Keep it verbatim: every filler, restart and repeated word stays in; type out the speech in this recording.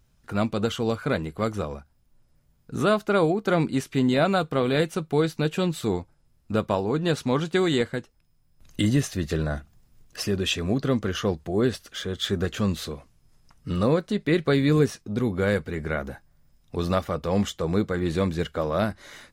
К нам подошел охранник вокзала. «Завтра утром из Пиньяна отправляется поезд на Чонцу. До полудня сможете уехать». И действительно, следующим утром пришел поезд, шедший до Чонцу. Но теперь появилась другая преграда. Узнав о том, что мы повезем зеркала,